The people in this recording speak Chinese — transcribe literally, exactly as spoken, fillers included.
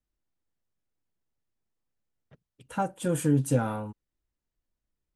它就是讲